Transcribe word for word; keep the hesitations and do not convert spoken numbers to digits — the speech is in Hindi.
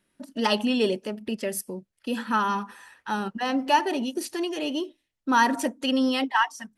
लाइटली ले लेते हैं टीचर्स को कि हाँ, मैम क्या करेगी, कुछ तो नहीं करेगी, मार सकती नहीं है, डांट सकती